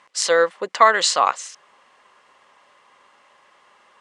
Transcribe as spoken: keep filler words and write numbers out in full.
Serve with tartar sauce.